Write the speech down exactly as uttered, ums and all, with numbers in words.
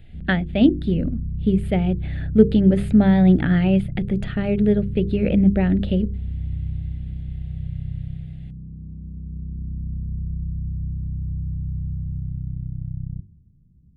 "I thank you," he said, looking with smiling eyes at the tired little figure in the brown cape.